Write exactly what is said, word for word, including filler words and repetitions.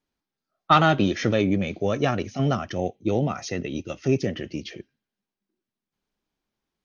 阿拉比是位于美国亚利桑那州尤马县的一个非建制地区。